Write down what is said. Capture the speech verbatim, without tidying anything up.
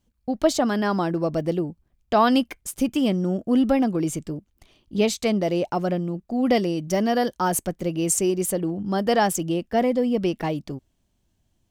ಉಪಶಮನ ಮಾಡುವ ಬದಲು ಟಾನಿಕ್ ಸ್ಥಿತಿಯನ್ನು ಉಲ್ಬಣಗೊಳಿಸಿತು, ಎಷ್ಟೆಂದರೆ ಅವರನ್ನು ಕೂಡಲೇ ಜನರಲ್ ಆಸ್ಪತ್ರೆಗೆ ಸೇರಿಸಲು ಮದರಾಸಿಗೆ ಕರೆದೊಯ್ಯಬೇಕಾಯಿತು.